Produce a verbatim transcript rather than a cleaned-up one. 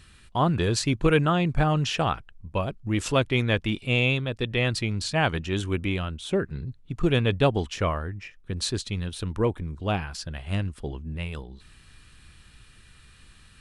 On this he put a nine-pound shot, but, reflecting that the aim at the dancing savages would be uncertain, he put in a double charge, consisting of some broken glass and a handful of nails.